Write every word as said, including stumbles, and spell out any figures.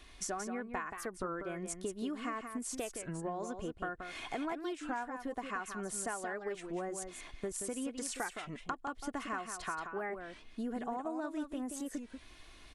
on your backs or burdens, give you hats and sticks and rolls of paper, and let you travel through the house from the cellar, which was the city of destruction, up up to the housetop, where you had all the lovely things you could